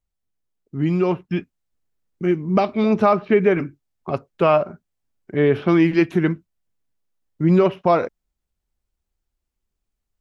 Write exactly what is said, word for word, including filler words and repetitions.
Windows bakmanı tavsiye ederim. Hatta e, sana iletirim. Windows par